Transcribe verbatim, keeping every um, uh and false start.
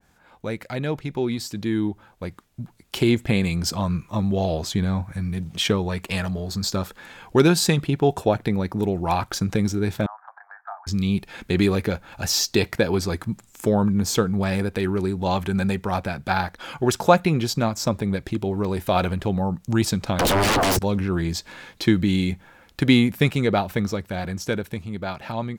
Like, I know people used to do like cave paintings on, on walls, you know, and it'd show like animals and stuff. Were those same people collecting like little rocks and things that they found? Something they thought was neat. Maybe like a, a stick that was like formed in a certain way that they really loved, and then they brought that back. Or was collecting just not something that people really thought of until more recent times? Luxuries to be to be thinking about things like that instead of thinking about how am,